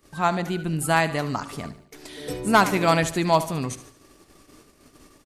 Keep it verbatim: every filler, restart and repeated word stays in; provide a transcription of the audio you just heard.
Muhamed ibn Zajed el Nahjan. Znate ga, onaj što ima osnovnu školu